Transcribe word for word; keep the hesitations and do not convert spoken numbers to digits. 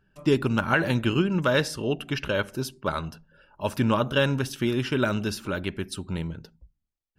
Diagonal ein grün-weiß-rot gestreiftes Band, auf die nordrhein-westfälische Landesflagge Bezug nehmend.